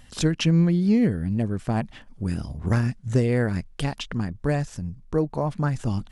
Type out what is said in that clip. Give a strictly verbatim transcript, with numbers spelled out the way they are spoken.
Search him a year and never find. Well, right there I catched my breath and broke off my thought.